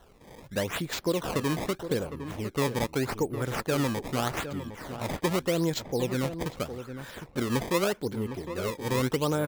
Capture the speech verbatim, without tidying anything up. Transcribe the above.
Dalších skoro sedm set firem vzniklo v rakousko-uherském mocnářství a z toho téměř polovina v Praze. Průmyslové podniky byly orientované